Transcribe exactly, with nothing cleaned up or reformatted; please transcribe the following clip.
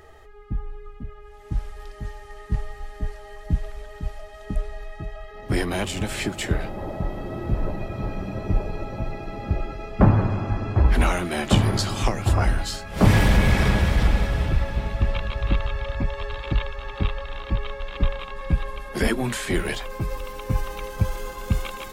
We imagine a future. And our imaginings horrify us. They won't fear it.